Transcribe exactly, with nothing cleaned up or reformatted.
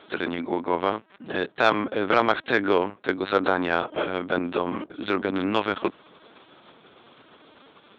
w terenie Głogowa. Tam w ramach tego, tego zadania będą zrobione nowe hotele.